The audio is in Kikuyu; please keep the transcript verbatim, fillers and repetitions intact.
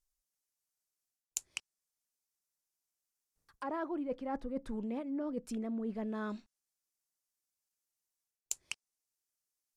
Aragũrire kĩratũ gĩtune no gĩtina mũigana.